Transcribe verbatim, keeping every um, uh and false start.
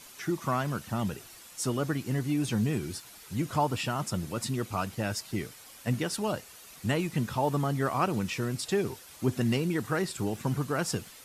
True crime or comedy, celebrity interviews or news, you call the shots on what's in your podcast queue. And guess what? Now you can call them on your auto insurance too with the Name Your Price tool from Progressive.